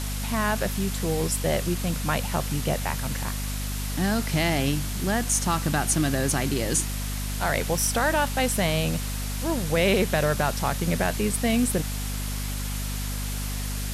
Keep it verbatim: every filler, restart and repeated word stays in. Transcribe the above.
have a few tools that we think might help you get back on track. Okay, let's talk about some of those ideas. All right, we'll start off by saying we're way better about talking about these things than